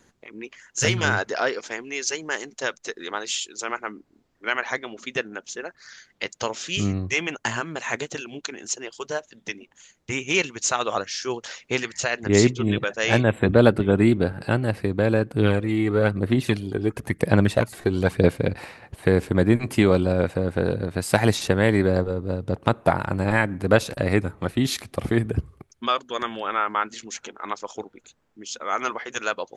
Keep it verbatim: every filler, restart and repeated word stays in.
فاهمني؟ زي ايوه ما ايوه. دي- أي- فاهمني، زي ما انت بت... معلش، زي ما احنا بنعمل حاجه مفيده لنفسنا، الترفيه امم. دي من اهم الحاجات اللي ممكن الانسان ياخدها في الدنيا. دي هي اللي بتساعده على الشغل، هي اللي بتساعد يا نفسيته انه ابني يبقى فايق. انا في بلد غريبه، انا في بلد غريبه مفيش اللي انت بتكت... انا مش عارف في ال- في في في, في مدينتي ولا في, في, في الساحل الشمالي ب... ب... ب... بتمتع، انا قاعد بشقى هنا مفيش الترفيه ده. برضه انا م... انا ما عنديش مشكله، انا فخور بيك، مش انا الوحيد اللي هبقى